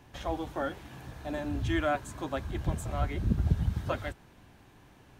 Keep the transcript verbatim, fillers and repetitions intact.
shoulder throw, and then Judo it's called like Ippon Tsunagi. It's like